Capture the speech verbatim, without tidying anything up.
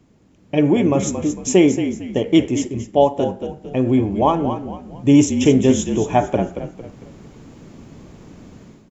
And we must say that it is important and we want these changes to happen.